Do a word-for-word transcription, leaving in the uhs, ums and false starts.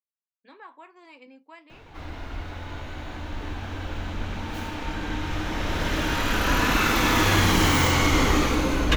No me acuerdo de ni cuál era.